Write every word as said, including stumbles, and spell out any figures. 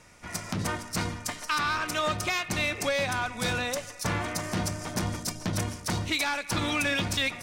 I know a cat named Way Out Willie. He got a cool little chick